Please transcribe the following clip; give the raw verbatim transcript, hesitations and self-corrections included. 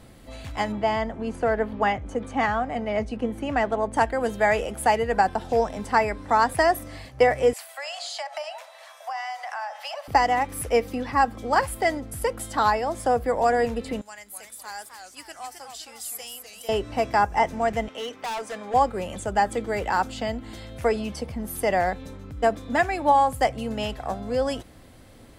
And then we sort of went to town, and as you can see, my little Tucker was very excited about the whole entire process. There is free shipping when uh, via FedEx if you have less than six tiles. So if you're ordering between one and six tiles, you can also choose same day pickup at more than eight thousand Walgreens. So that's a great option for you to consider. The memory walls that you make are really